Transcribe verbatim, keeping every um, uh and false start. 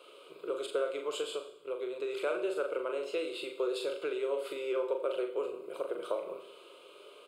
Lo que espero aquí, pues eso, lo que bien te dije antes, la permanencia, y si puede ser playoff y o Copa del Rey, pues mejor que mejor, ¿no?